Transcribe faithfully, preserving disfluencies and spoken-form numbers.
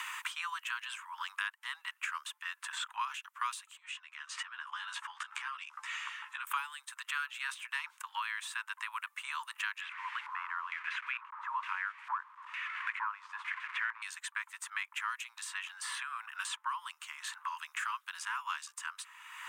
appeal a judge's ruling that ended Trump's bid to squash a prosecution against him in Atlanta's Fulton County. In a filing to the judge yesterday, the lawyers said that they would appeal the judge's ruling made earlier this week to a higher court. The county's district attorney is expected to make charging decisions soon in a sprawling case involving Trump and his allies' attempts